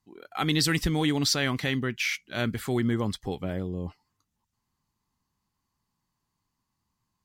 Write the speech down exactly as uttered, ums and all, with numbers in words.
I mean, is there anything more you want to say on Cambridge um, before we move on to Port Vale? Or